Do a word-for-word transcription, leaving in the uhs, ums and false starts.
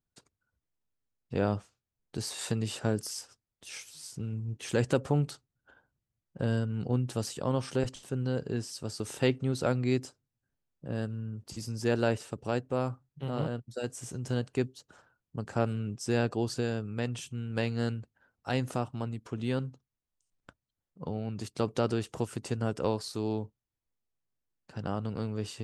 Ja, das finde ich halt sch- ein schlechter Punkt. Ähm, und was ich auch noch schlecht finde, ist, was so Fake News angeht. Ähm, die sind sehr leicht verbreitbar, Mhm. ähm, seit es das Internet gibt. Man kann sehr große Menschenmengen einfach manipulieren. Und ich glaube, dadurch profitieren halt auch so, keine Ahnung, irgendwelche